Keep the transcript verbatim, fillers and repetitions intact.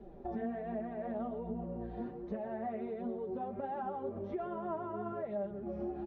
Tell tales about giants